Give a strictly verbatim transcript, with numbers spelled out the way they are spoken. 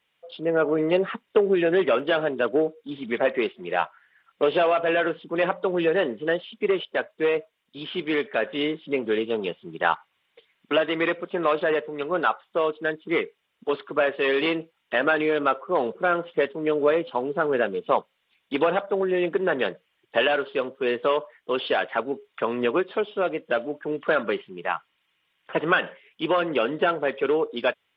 진행하고 있는 합동훈련을 연장한다고 이십 일 발표했습니다. 러시아와 벨라루스군의 합동훈련은 지난 십 일에 시작돼 이십 일까지 진행될 예정이었습니다. 블라디미르 푸틴 러시아 대통령은 앞서 지난 칠 일 모스크바에서 열린 에마뉘엘 마크롱 프랑스 대통령과의 정상회담에서 이번 합동훈련이 끝나면 벨라루스 영토에서 러시아 자국 병력을 철수하겠다고 공포한 바 있습니다. 하지만 이번 연장 발표로 이 같은